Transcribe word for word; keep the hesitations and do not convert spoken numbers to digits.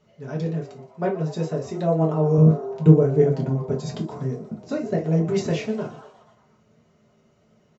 Yeah, I didn't have to. Mine was just like sit down one hour, do whatever you have to do, but just keep quiet. So it's like library session lah.